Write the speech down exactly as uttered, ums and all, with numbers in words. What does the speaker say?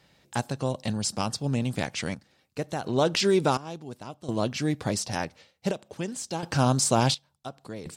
ethical, and responsible manufacturing. Get that luxury vibe without the luxury price tag. Hit up quince.com slash upgrade